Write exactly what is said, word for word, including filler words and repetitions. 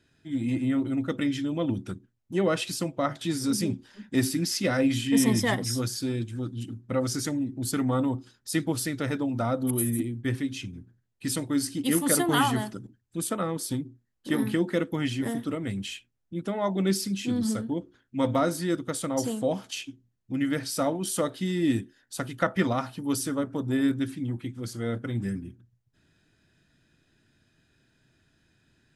E, e eu, eu nunca aprendi nenhuma luta. E eu acho que são partes, assim, Uhum. essenciais de, de, de Essenciais. você, de, vo- de, para você ser um, um ser humano cem por cento arredondado e, e perfeitinho. Que são coisas que E eu quero funcional, corrigir né? futuramente. Funcional, sim. Que eu, que eu quero corrigir É, é. futuramente. Então, algo nesse sentido, Uhum. sacou? Uma base educacional Sim. forte, universal, só que, só que capilar, que você vai poder definir o que que você vai aprender ali.